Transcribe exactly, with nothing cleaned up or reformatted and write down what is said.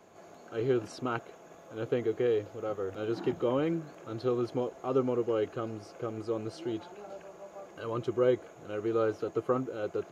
I hear the smack and I think, okay, whatever. And I just keep going until this mo other motorbike comes comes on the street. I want to brake and I realize that the front uh, that